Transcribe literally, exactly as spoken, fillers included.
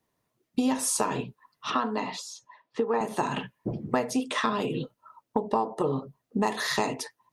Buasai hanes ddiweddar wedi cael o bobl, merched